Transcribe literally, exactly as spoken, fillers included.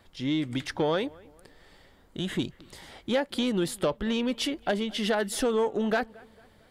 de Bitcoin, enfim. E aqui no Stop Limit a gente já adicionou um gatilho.